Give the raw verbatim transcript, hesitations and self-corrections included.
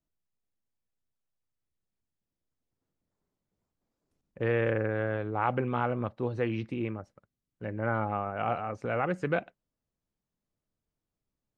آه، العاب المعالم المفتوح زي جي تي اي مثلا. لان انا اصل العاب السباق.